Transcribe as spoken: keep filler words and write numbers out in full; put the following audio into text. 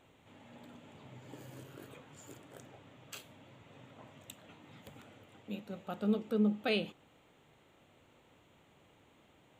Ito, patunog-tunog pa eh.